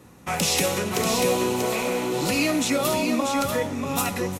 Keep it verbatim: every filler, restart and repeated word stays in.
Sheldon Grove, Liam Jones, Margaret Michael.